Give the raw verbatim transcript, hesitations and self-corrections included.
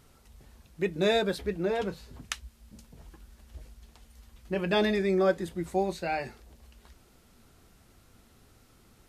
Bit nervous, bit nervous. Never done anything like this before, so